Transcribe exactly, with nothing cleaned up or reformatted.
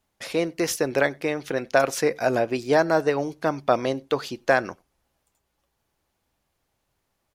Gentes tendrán que enfrentarse a la villana de un campamento gitano.